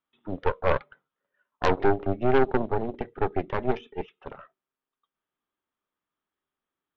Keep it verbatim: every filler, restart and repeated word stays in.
punto org, aunque incluyeron componentes propietarios extra.